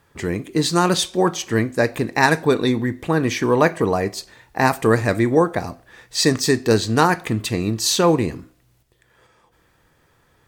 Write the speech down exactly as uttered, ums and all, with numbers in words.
drink is not a sports drink that can adequately replenish your electrolytes after a heavy workout, since it does not contain sodium.